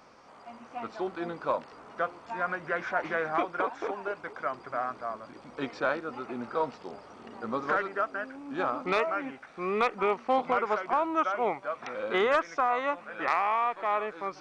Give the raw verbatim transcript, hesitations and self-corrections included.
Dat stond in een krant. Dat, ja, maar jij, jij haalde dat zonder de krant erbij aan te halen. Ik zei dat het in een krant stond. En wat was zei je dat net? Ja. Nee, nee, de volgorde was andersom. Eerst zei je, ja, Karin van